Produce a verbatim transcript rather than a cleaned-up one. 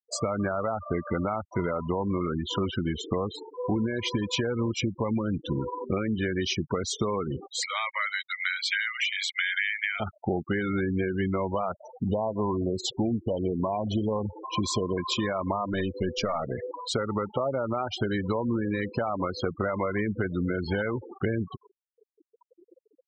să ne arată că nașterea Domnului Iisus Hristos unește cerul și pământul, îngerii și păstorii, slava lui Dumnezeu și smerenia copilului nevinovat, darurile scumpe ale magilor și sărăcia Mamei Fecioare. Sărbătoarea nașterii Domnului ne cheamă să preamărim pe Dumnezeu pentru